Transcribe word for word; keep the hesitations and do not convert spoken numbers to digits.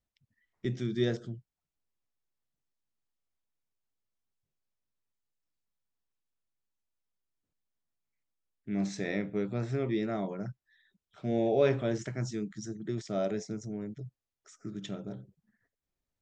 Y tú dirás como, no sé, puede cosas se me olviden ahora. Como, oye, ¿cuál es esta canción que a usted le gustaba el resto en ese momento? Es que escuchaba tal.